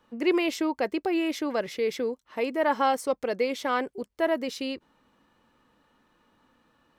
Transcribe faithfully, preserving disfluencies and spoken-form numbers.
अग्रिमेषु कतिपयेषु वर्षेषु हैदरः स्वप्रदेशान् उत्तरदिशि